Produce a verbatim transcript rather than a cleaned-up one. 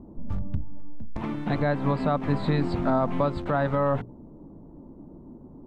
Hi guys, what's up? This is uh, bus driver